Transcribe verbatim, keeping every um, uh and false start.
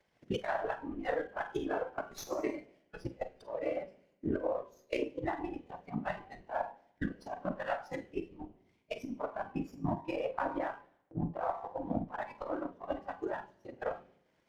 aplicar la comunidad educativa, los profesores, los inspectores, los, eh, la administración para intentar luchar contra el absentismo. Es importantísimo que haya un trabajo común para que todos los jóvenes acudan a sus centros